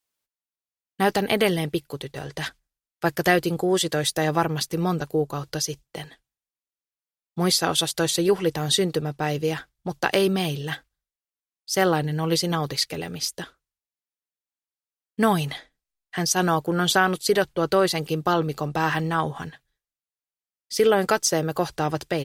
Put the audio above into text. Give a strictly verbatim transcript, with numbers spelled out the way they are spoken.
Näytän edelleen pikkutytöltä, vaikka täytin kuusitoista ja varmasti monta kuukautta sitten. Muissa osastoissa juhlitaan syntymäpäiviä, mutta ei meillä. Sellainen olisi nautiskelemista. Noin, hän sanoo, kun on saanut sidottua toisenkin palmikon päähän nauhan. Silloin katseemme kohtaavat peilissä.